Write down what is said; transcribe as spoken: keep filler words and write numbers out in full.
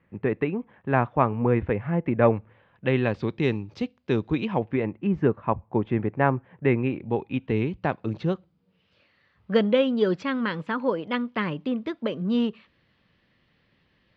Tuệ Tĩnh là khoảng mười phẩy hai tỷ đồng. Đây là số tiền trích từ Quỹ Học viện Y Dược học Cổ truyền Việt Nam đề nghị Bộ Y tế tạm ứng trước. Gần đây, nhiều trang mạng xã hội đăng tải tin tức bệnh nhi